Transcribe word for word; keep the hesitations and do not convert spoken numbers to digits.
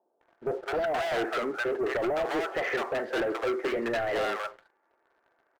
The Pilar Ocean, it was the largest shopping centre located in the island.